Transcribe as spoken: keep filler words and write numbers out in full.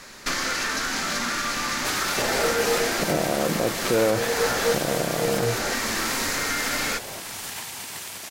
Uh, but uh, uh,